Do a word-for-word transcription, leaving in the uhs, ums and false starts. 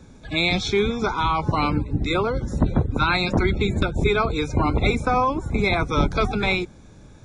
And shoes are all from Dillard's. Zion's three-piece tuxedo is from ASOS. He has a custom-made